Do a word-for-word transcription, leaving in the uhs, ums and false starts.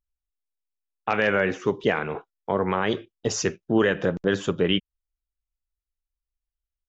Aveva il suo piano, ormai, e seppure attraverso pericoli